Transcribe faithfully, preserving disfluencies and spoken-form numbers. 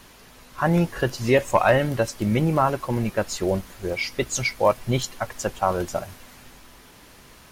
Hanni kritisiert vor allem, dass die minimale Kommunikation für Spitzensport nicht akzeptabel sei.